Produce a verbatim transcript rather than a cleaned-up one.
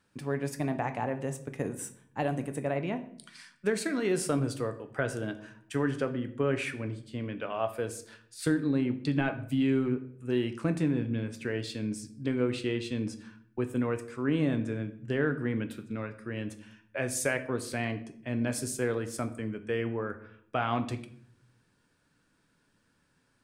we're just going to back out of this because I don't think it's a good idea? There certainly is some historical precedent. George W. Bush, when he came into office, certainly did not view the Clinton administration's negotiations with the North Koreans and their agreements with the North Koreans as sacrosanct and necessarily something that they were bound to